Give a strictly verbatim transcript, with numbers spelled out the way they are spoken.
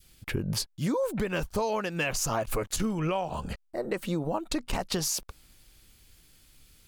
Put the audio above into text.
You've been a thorn in their side for too long, and if you want to catch a sp-